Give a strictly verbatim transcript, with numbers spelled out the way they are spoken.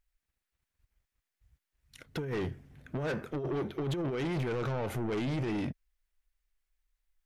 对，我很我我我就唯一觉得高尔夫唯一的